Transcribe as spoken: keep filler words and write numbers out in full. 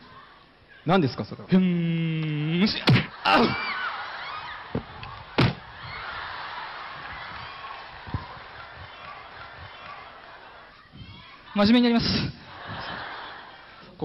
何ですかそれは。ふーんしあう真面目にやります。